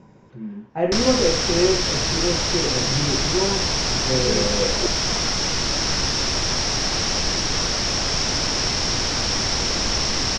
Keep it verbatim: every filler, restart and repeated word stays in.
Mm. I really want to experience experience it at you, you know, the